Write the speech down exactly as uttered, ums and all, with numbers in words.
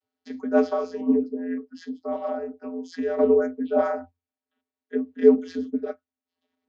se cuidar sozinhas, né? Eu preciso estar lá. Então, se ela não vai cuidar, eu, eu preciso cuidar.